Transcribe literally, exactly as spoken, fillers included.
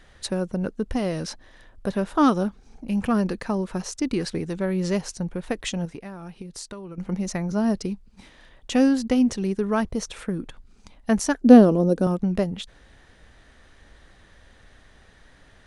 her than at the pears, but her father, inclined to cull fastidiously the very zest and perfection of the hour he had stolen from his anxiety, chose daintily the ripest fruit, and sat down on the garden bench.